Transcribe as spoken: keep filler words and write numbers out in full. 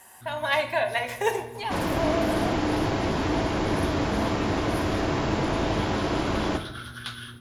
ทำไมเกิดอะไรขึ้นอยากรู้